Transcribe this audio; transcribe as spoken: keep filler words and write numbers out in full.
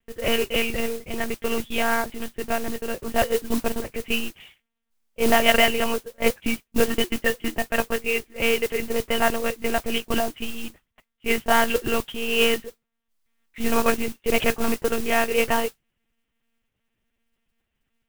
el, el, el, en la mitología, si no estoy mal, la mitología, o sea, es un personaje que sí, en la vida real, digamos, existe, no sé si existe, existe, pero pues sí es, eh, independientemente de la, de la película, sí, sí está lo, lo que es, si no me acuerdo si tiene que ver con la mitología griega,